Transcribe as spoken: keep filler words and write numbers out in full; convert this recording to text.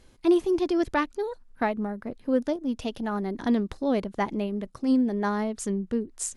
"Anything to do with Bracknell?" cried Margaret, who had lately taken on an unemployed of that name to clean the knives and boots.